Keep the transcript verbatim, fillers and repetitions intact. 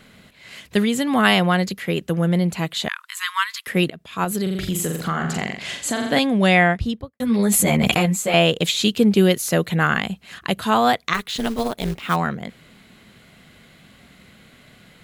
The reason why I wanted to create the Women in Tech Show is I wanted to create a positive piece of content, something where people can listen and say, if she can do it, so can I. I call it actionable empowerment.